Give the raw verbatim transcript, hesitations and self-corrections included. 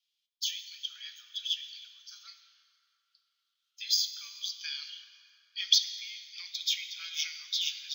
treatment or heavy water treatment or whatever. This goes the M C P not to treat hydrogen and oxygen